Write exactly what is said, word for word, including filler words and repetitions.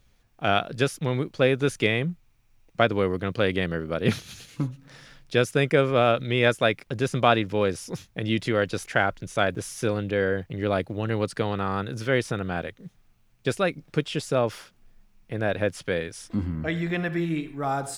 Uh, just when we play this game by the way, we're gonna play a game, everybody. Just think of uh, me as like a disembodied voice, and you two are just trapped inside this cylinder, and you're like wondering what's going on. It's very cinematic. Just like put yourself in that headspace. Mm-hmm. Are you gonna be Rod's